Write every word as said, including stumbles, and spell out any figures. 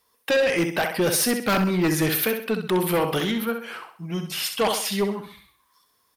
est à classer parmi les effets d'overdrive ou de distorsion.